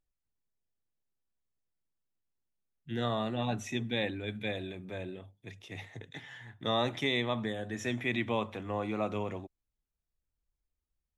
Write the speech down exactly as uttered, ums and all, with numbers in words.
No, no, anzi è bello, è bello, è bello, perché no, anche, vabbè, ad esempio Harry Potter, no, io l'adoro.